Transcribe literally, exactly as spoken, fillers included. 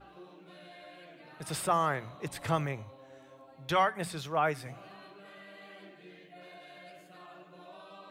It's a sign. It's coming. Darkness is rising.